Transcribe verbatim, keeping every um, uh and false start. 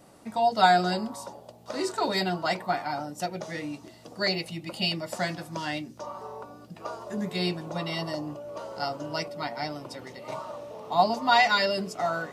Gold Island. Please go in and like my islands. That would be great if you became a friend of mine in the game and went in and um, liked my islands every day. All of my islands are